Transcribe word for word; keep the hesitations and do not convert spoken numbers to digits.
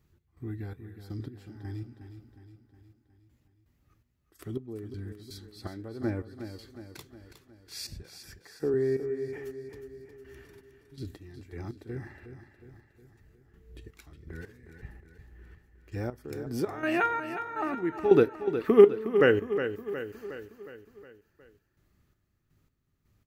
We got something Danny. For the Blazers, signed by the Mavericks. Seth Curry. There's a DeAndre Hunter. DeAndre. Gafford. Zion! We pulled it. Pulled it. Pulled it.